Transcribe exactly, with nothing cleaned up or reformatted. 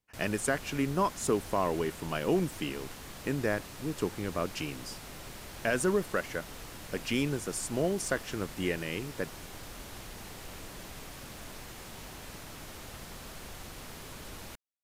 And it's actually not so far away from my own field, in that we're talking about genes. As a refresher, a gene is a small section of D N A that